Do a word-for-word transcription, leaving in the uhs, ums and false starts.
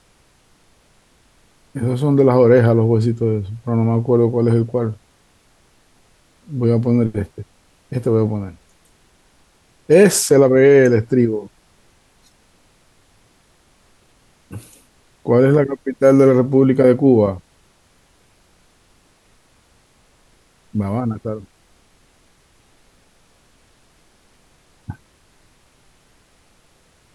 Esos son de las orejas, los huesitos de eso, pero no me acuerdo cuál es el cual. Voy a poner este. Este voy a poner. Ese la pegué el estribo. ¿Cuál es la capital de la República de Cuba? La Habana, claro.